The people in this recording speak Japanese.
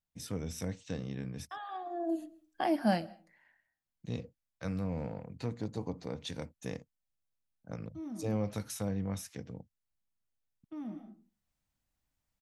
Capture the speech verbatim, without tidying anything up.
そうです。秋田にいるんです。ああ、はいはい。で、あの、東京とことは違って、あの、自然うん。はたくさんありますけど、うん。